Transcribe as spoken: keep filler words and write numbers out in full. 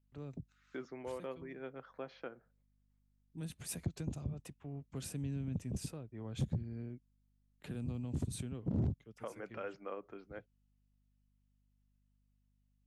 Fez uma hora ali eu... a relaxar. Mas por isso é que eu tentava, tipo, parecer minimamente interessado. Eu acho que, querendo ou não, funcionou. Aumentar as notas, né?